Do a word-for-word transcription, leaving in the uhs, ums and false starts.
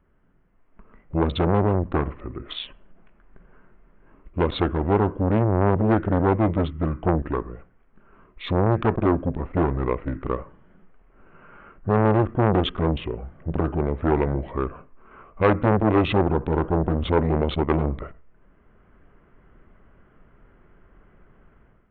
Las llamaban cárceles. La segadora Curie no había cribado desde el cónclave. Su única preocupación era Citra. Me merezco un descanso, reconoció la mujer. Hay tiempo de sobra para compensarlo más adelante.